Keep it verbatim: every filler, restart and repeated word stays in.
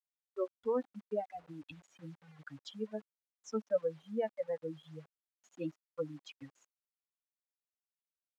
doutor e P H D em Ciência Educativa, Sociologia, Pedagogia e Ciências Políticas.